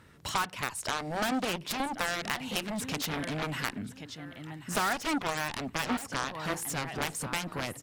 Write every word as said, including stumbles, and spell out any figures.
podcast on Monday, June third at Haven's Kitchen in Manhattan. Zara Tambora and Bretton Scott, hosts of Life's a Banquet,